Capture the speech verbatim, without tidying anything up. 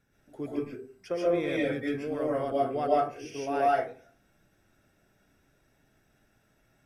Could you tell me a bit more about what it's like?